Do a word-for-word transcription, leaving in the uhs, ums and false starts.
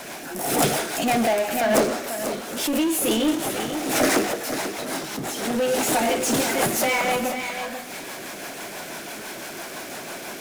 handbag from Q V C. Really excited to get this bag.